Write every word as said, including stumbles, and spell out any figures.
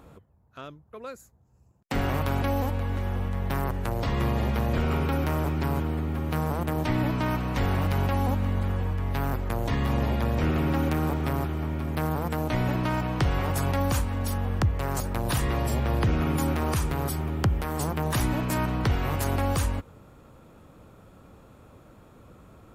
Um, God bless.